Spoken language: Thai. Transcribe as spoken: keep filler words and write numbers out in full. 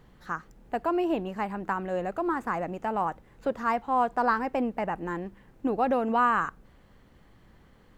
ค่ะแต่ก็ไม่เห็นมีใครทำตามเลยแล้วก็มาสายแบบนี้ตลอดสุดท้ายพอตารางให้เป็นไปแบบนั้นหนูก็โดนว่า